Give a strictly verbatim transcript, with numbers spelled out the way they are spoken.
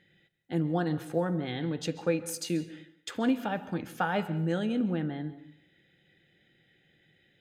and one in four men, which equates to twenty-five point five million women